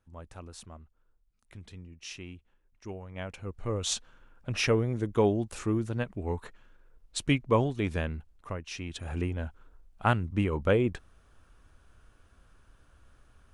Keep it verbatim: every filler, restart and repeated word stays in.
my talisman," continued she, drawing out her purse, and showing the gold through the network. "Speak boldly, then," cried she to Helena, "and be obeyed."